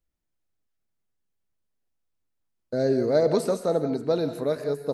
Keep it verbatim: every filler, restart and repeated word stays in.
ايوه، أيوة. بص يا اسطى، انا بالنسبه لي الفراخ يا اسطى